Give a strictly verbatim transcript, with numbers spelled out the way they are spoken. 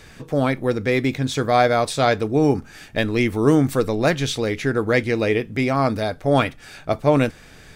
The point where the baby can survive outside the womb and leave room for the legislature to regulate it beyond that point. Opponents